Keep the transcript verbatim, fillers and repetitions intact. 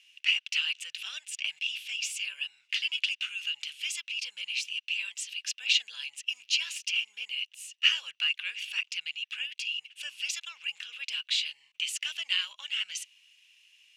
Peptides Advanced M P Face Serum. Clinically proven to visibly diminish the appearance of expression lines in just ten minutes. Powered by Growth Factor Mini Protein for visible wrinkle reduction. Discover now on Amazon.